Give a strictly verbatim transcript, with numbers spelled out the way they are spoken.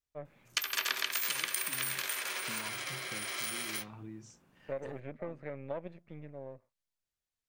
Nossa, que bizarro isso. Cara, eu juro pra você, nove de ping no...